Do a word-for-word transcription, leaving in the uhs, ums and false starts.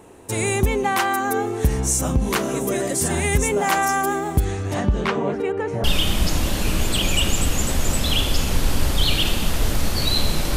See me now. Somewhere if where you can see me now. And the Lord. If you could